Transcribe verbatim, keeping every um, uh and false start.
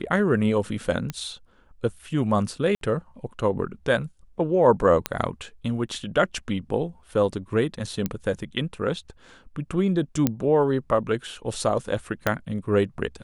The irony of events, a few months later, October the tenth, a war broke out, in which the Dutch people felt a great and sympathetic interest between the two Boer republics of South Africa and Great Britain.